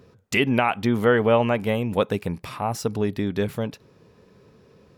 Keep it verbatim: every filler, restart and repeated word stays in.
did not do very well in that game, what they can possibly do different.